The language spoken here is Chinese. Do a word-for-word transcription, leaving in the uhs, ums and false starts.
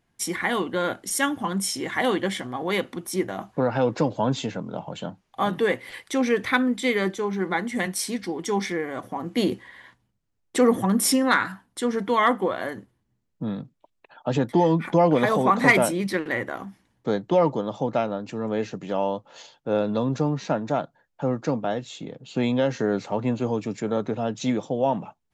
旗，还有一个镶黄旗，还有一个什么我也不记得。或者还有正黄旗什么的，好像。啊，嗯对，就是他们这个就是完全旗主就是皇帝，就是皇亲啦，就是多尔衮，嗯，而且多多尔衮的还有皇后后代。太极之类的。对，多尔衮的后代呢，就认为是比较，呃，能征善战，他又是正白旗，所以应该是朝廷最后就觉得对他寄予厚望吧。